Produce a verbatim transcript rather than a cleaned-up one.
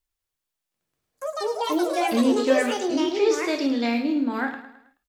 And if you're interested in learning more